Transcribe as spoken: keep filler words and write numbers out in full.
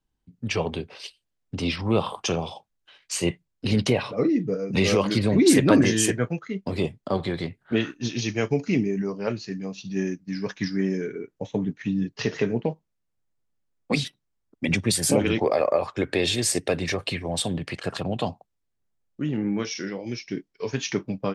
genre de des joueurs, genre c'est l'Inter, Bah oui, bah, les bah, joueurs le... qu'ils ont, oui, c'est non, pas mais des, j'ai c'est bien compris. ok, ah, ok, ok, Mais j- j'ai bien compris, mais le Real, c'est bien aussi des, des joueurs qui jouaient euh, ensemble depuis très très longtemps. oui, mais du coup c'est ça, du Malgré, coup, alors, alors que le P S G c'est pas des joueurs qui jouent ensemble depuis très très longtemps. oui, mais moi, je, genre, moi, je te, en fait, je te compare